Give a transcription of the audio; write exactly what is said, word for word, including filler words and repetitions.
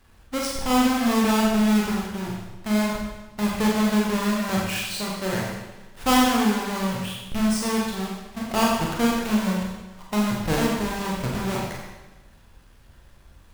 This problem may not be complete, and, after undergoing much suffering, finally emerged in safety without the co-payment on the third day of the wreck.